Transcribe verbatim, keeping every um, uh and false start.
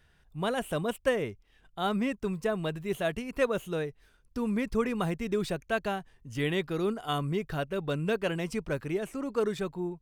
मला समजतंय. आम्ही तुमच्या मदतीसाठी इथे बसलोय. तुम्ही थोडी माहिती देऊ शकता का जेणेकरून आम्ही खातं बंद करण्याची प्रक्रिया सुरू करू शकू?